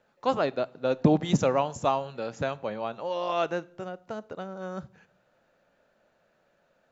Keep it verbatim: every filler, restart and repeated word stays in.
Cause like the the Dolby surround sound, the seven point one, oh the